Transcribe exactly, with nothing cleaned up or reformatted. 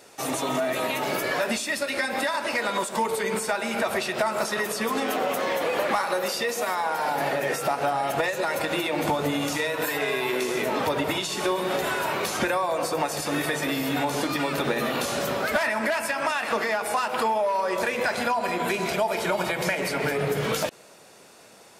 La discesa di Cantiati, che l'anno scorso in salita fece tanta selezione, ma la discesa è stata bella, anche lì un po' di pietre, un po' di viscido, però insomma si sono difesi tutti molto bene. Bene, un grazie a Marco che ha fatto i trenta chilometri, ventinove chilometri e mezzo per